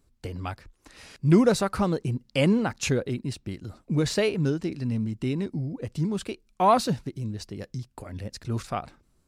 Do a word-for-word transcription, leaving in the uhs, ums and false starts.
Danmark. Nu er der så kommet en anden aktør ind i spillet. U S A meddelte nemlig denne uge, at de måske også vil investere i grønlandsk luftfart.